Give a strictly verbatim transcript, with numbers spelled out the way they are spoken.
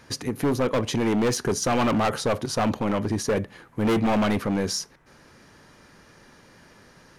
It feels like opportunity missed because someone at Microsoft at some point obviously said, we need more money from this.